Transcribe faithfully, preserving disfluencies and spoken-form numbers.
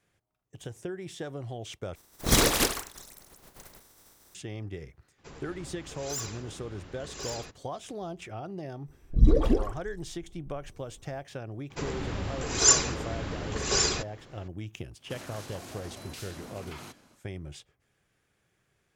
It's a thirty-seven hole special. Same day. thirty-six holes of Minnesota's best golf plus lunch on them for one hundred sixty bucks plus tax on weekdays and one hundred seventy-five dollars plus tax on weekends. Check out that price compared to other famous